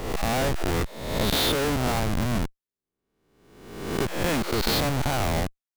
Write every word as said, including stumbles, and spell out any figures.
I was so naive to think that somehow